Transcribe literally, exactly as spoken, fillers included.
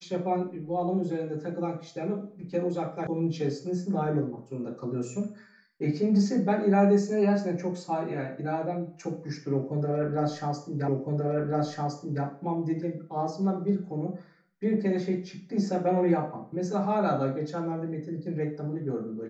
yapan, bu alan üzerinde takılan kişilerle bir kere uzaklaş konunun içerisindesin, dahil olmak zorunda kalıyorsun. İkincisi, ben iradesine gerçekten çok sahip, yani iradem çok güçlüdür, o konuda biraz şanslıyım, o konuda biraz şanslıyım, yapmam dediğim ağzımdan bir konu bir kere şey çıktıysa ben onu yapmam. Mesela hala da geçenlerde Metin ikinin reklamını gördüm böyle.